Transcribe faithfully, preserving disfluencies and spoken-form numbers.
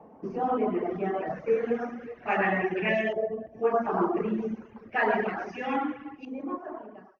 de energía de las células para liberar fuerza motriz, calefacción y demás aplicaciones.